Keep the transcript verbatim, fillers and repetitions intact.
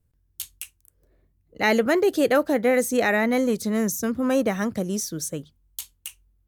Ɗaliban da ke ɗaukar darasi a ranar Litinin sun fi mai da hankali sosai.